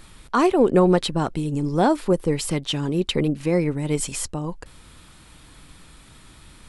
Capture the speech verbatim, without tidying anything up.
I don't know much about being in love with her, said Johnny, turning very red as he spoke.